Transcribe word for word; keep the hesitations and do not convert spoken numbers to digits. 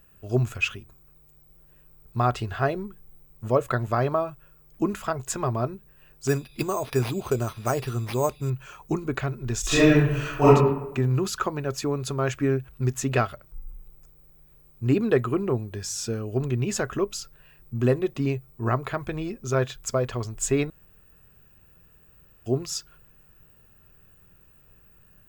Rum verschrieben. Martin Heim, Wolfgang Weimar und Frank Zimmermann sind immer auf der Suche nach weiteren Sorten, unbekannten Destillen und Genusskombinationen, zum Beispiel mit Zigarre. Neben der Gründung des äh, Rumgenießer-Clubs blendet die Rum Company seit zweitausendzehn Rums